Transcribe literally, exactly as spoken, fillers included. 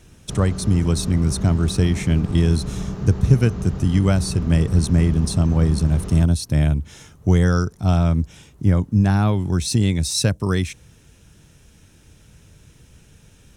Strikes me listening to this conversation is the pivot that the U S had made, has made in some ways in Afghanistan, where um, you know now we're seeing a separation